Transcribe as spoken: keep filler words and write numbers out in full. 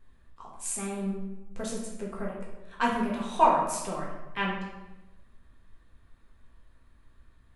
All the same, persisted the critic, I think it a horrid story, and